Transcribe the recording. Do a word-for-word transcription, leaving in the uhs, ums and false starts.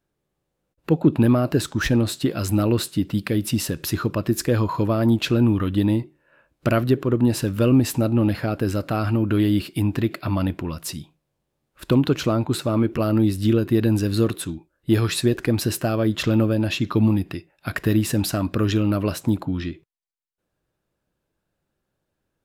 Pokud nemáte zkušenosti a znalosti týkající se psychopatického chování členů rodiny, pravděpodobně se velmi snadno necháte zatáhnout do jejich intrik a manipulací. V tomto článku s vámi plánuji sdílet jeden ze vzorců, jehož svědkem se stávají členové naší komunity a který jsem sám prožil na vlastní kůži.